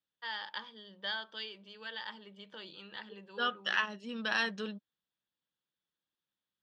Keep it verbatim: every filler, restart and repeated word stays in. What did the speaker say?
أهل ده طايق دي ولا أهل دي طايقين أهل دول بالضبط، و قاعدين بقى دول